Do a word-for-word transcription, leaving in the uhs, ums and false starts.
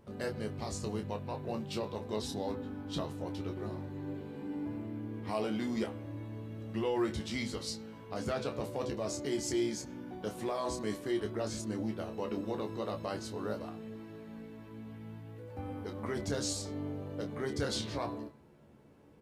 earth may pass away, but not one jot of God's word shall fall to the ground. Hallelujah. Glory to Jesus. Isaiah chapter forty verse eight says, the flowers may fade, the grasses may wither, but the word of God abides forever. The greatest, the greatest trap